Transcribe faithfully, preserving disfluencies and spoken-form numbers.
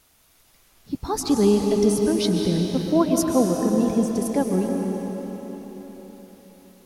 He postulated a dispersion theory before his co-worker made his discovery.